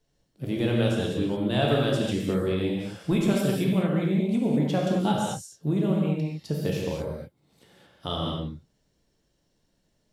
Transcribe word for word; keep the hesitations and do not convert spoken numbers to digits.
If you get a message, we will never message you for a reading. We trust that if you want a reading, you will reach out to us. We don't need to fish for it. Um,